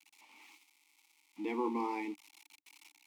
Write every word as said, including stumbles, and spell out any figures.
Never mind.